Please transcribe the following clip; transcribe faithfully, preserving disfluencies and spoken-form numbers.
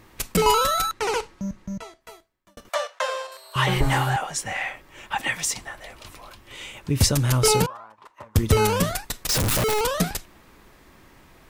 I didn't know that was there. I've never seen that there before. We've somehow survived every time so far.